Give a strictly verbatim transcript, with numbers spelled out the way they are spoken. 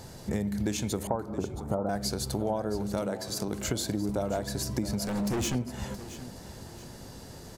in conditions of hardship, without access to water, without access to electricity, without access to decent sanitation.